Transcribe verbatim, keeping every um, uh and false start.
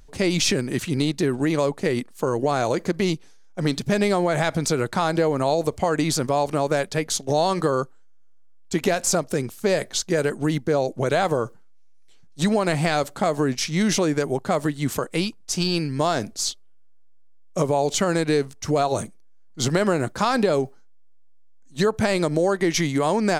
location if you need to relocate for a while. It could be, I mean, depending on what happens at a condo and all the parties involved and all that, it takes longer to get something fixed, get it rebuilt, whatever. You want to have coverage usually that will cover you for eighteen months of alternative dwelling. Because remember, in a condo, you're paying a mortgage or you own that